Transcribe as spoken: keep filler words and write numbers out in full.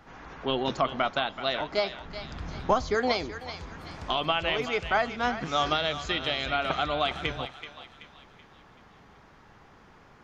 We'll we'll talk about that later. Okay. What's your name? What's your name? Oh, my name. Can we be friends, man? No, my name's C J, and I don't I don't like people.